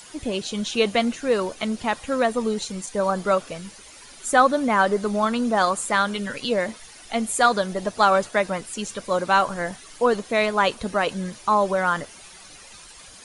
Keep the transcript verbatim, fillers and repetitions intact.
reputation she had been true, and kept her resolution still unbroken. Seldom now did the warning bells sound in her ear, and seldom did the flower's fragrance cease to float about her, or the fairy light to brighten all whereon it